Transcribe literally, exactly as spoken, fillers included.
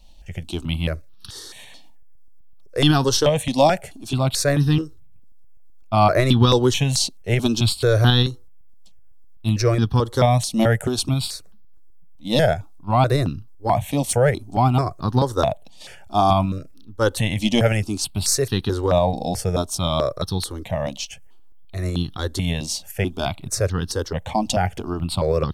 you could give me here. Email the show if you'd like. If you'd like to say anything. Uh, any well wishes, even just uh, hey, enjoying the podcast, Merry Christmas. Yeah, write in. Why? Feel free. Why not? I'd love that. Um, but if you do have anything specific as well, also that's uh, that's also encouraged. Any ideas, feedback, et cetera, et cetera, contact at ruben solar dot